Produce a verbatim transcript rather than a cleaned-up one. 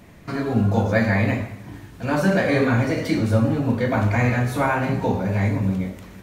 Cái vùng cổ vai gáy này nó rất là êm ái, dễ chịu, giống như một cái bàn tay đang xoa lên cổ vai gáy của mình ấy.